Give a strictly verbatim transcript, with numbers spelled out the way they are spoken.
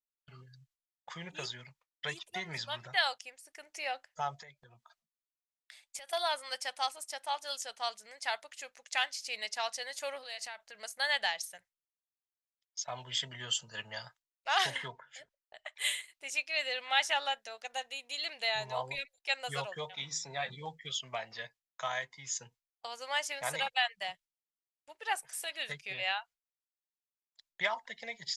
Kuyunu kazıyorum. Rakip değil miyiz burada? Bir de okuyayım, sıkıntı yok. Tamam, tekrar oku. Çatal ağzında çatalsız çatalcalı çatalcının çarpık çırpık çan çiçeğine çalçanı Çoruhlu'ya çarptırmasına ne dersin? Sen bu işi biliyorsun derim ya. Çok yok. Teşekkür ederim. Maşallah de o kadar değil değilim de yani. Okuyamıyorken nazar oluyor. Yok yok iyisin ya. İyi okuyorsun bence. Gayet iyisin. O zaman şimdi yani... sıra bende. Bu biraz kısa gözüküyor Peki. ya. Bir alttakine geç